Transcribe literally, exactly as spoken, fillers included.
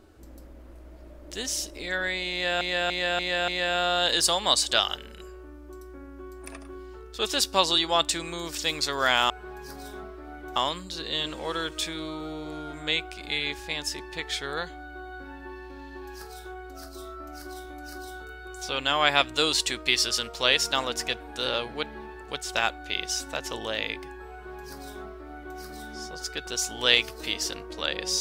This area is almost done. So with this puzzle, you want to move things around in order to make a fancy picture. So now I have those two pieces in place. Now let's get the... what? What's that piece? That's a leg. So let's get this leg piece in place.